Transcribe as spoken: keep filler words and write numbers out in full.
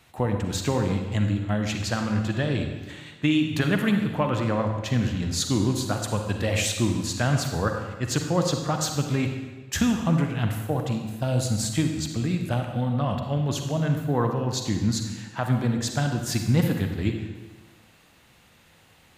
according to a story in the Irish Examiner today. The Delivering Equality of Opportunity in Schools, that's what the D E S H Schools stands for, it supports approximately two hundred forty thousand students, believe that or not, almost one in four of all students, having been expanded significantly